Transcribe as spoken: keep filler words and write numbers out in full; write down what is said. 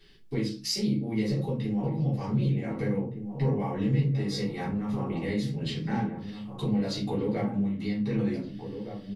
Pues sí, hubiesen continuado como familia, pero probablemente serían una familia disfuncional, como la psicóloga muy bien te lo dijo.